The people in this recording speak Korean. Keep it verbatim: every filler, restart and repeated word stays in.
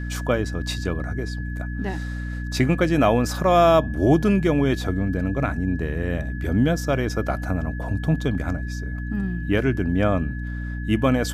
추가해서 지적을 하겠습니다. 네. 지금까지 나온 설화 모든 경우에 적용되는 건 아닌데 몇몇 사례에서 나타나는 공통점이 하나 있어요. 음. 예를 들면 이번에